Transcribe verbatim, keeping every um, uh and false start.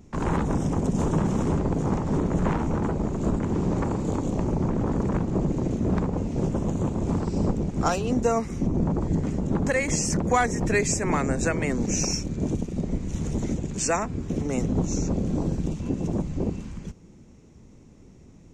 Ainda três, quase três semanas, já menos. Já menos.